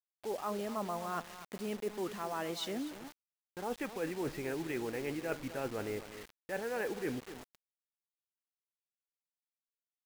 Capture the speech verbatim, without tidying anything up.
ကိုအောင်ရဲမောင်မောင်ကသတင်းပေးပို့ထားပါတယ်ရှင်။၂၀၀၈ဖွဲ့စည်းပုံအခြေခံဥပဒေကိုနိုင်ငံကြီးသားပြည်သားစွာနဲ့ပြဋ္ဌာန်းထားတဲ့ဥပဒေမူ